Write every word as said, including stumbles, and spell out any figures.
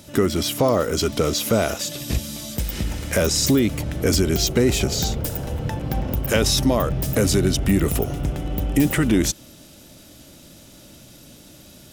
goes as far as it does fast, as sleek as it is spacious, as smart as it is beautiful. Introduced